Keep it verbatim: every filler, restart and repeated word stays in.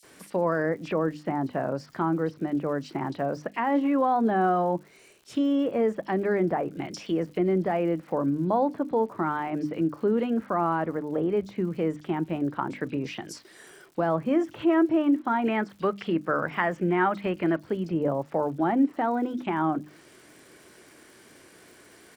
for George Santos, Congressman George Santos. As you all know, he is under indictment. He has been indicted for multiple crimes, including fraud related to his campaign contributions. Well, his campaign finance bookkeeper has now taken a plea deal for one felony count